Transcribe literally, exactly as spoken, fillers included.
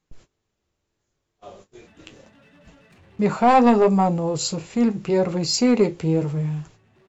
Михайло Ломоносов. Фильм первый. Серия первая.